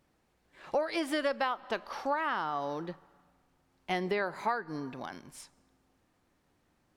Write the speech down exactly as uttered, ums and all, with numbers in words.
Or is it about the crowd and their hardened ones?